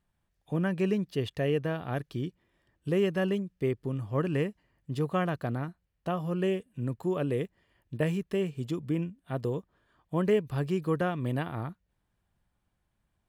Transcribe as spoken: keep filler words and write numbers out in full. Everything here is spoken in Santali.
ᱚᱱᱟ ᱜᱮᱞᱤᱧ ᱪᱮᱥᱴᱟᱭᱮᱫᱟ ᱟᱨᱠᱤ ᱞᱟᱹᱭ ᱮᱫᱟᱞᱤᱧ ᱯᱮ ᱯᱩᱱ ᱦᱚᱲᱞᱮ ᱡᱚᱜᱟᱲ ᱟᱠᱟᱱᱟ ᱛᱟᱦᱚᱞᱮ ᱱᱩᱠᱩ ᱟᱞᱮ ᱰᱟᱹᱦᱤᱛᱮ ᱦᱤᱡᱩᱜ ᱵᱤᱱ ᱟᱫᱚ ᱚᱸᱰᱮ ᱵᱷᱟᱹᱜᱤ ᱜᱚᱰᱟ ᱢᱮᱱᱟᱜᱼᱟ᱾